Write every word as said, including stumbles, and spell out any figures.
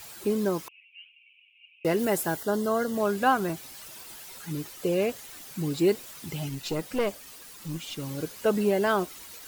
ती मेसांतलो नळ मोडलो हांवें आनी ते म्हजेर धेंगशेतले म्हूण शर्त भियेलां हांव.